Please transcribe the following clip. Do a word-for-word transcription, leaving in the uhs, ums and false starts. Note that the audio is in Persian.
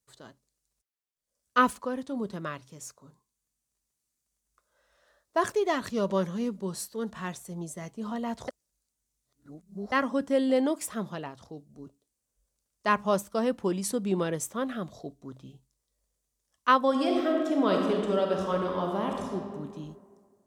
افتاد. افکارتو متمرکز کن. وقتی در خیابان‌های بوستون پرسه می‌زدی حالت خوب بود. در هتل لنوکس هم حالت خوب بود. در پاسگاه پلیس و بیمارستان هم خوب بودی. اوایل هم که مایکل تو را به خانه آورد خوب بودی.